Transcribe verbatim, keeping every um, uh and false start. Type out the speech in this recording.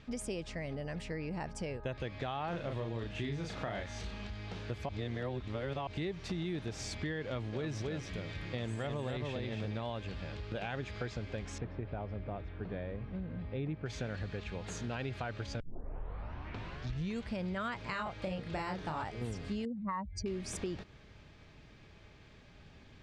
to see a trend, and I'm sure you have too. That the God of our Lord Jesus Christ, the Father, give to you the spirit of wisdom, wisdom and revelation, revelation in the knowledge of Him. The average person thinks sixty thousand thoughts per day. Mm-hmm. eighty percent are habitual. It's ninety-five percent. You cannot outthink bad thoughts. Mm. You have to speak